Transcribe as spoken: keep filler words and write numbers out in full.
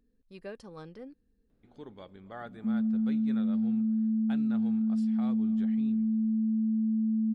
You go to London? قرب من بعد ما تبين لهم أنهم أصحاب الجحيم.